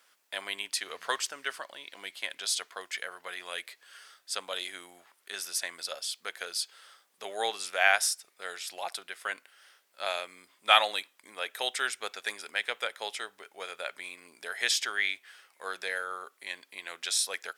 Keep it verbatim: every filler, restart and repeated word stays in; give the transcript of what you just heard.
and we need to approach them differently, and we can't just approach everybody like somebody who is the same as us, because the world is vast. There's lots of different, um, not only like cultures, but the things that make up that culture, but whether that being their history or their, in you know, just like their